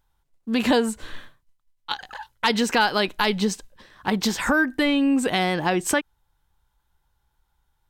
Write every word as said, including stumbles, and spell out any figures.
because I, I just got like I just I just heard things and I was like